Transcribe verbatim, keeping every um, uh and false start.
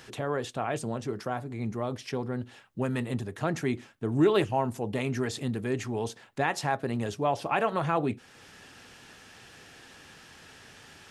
terrorist ties, the ones who are trafficking drugs, children, women into the country, the really harmful, dangerous individuals, that's happening as well. So I don't know how we